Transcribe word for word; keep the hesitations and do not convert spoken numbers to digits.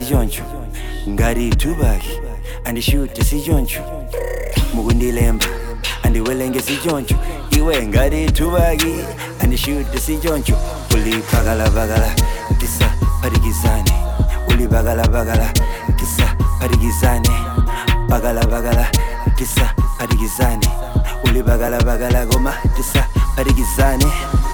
Jonchu, ngari tubaki, and shoot si jonchu. Mugundi lemba, and the welenge si jonchu. Iwe ngari tubaki, and shoot si jonchu. Uli bagala bagala, kisa parigizane. Uli bagala bagala, kisa parigizane. Bagala bagala, kisa parigizane. Uli bagala bagala goma, kisa parigizane.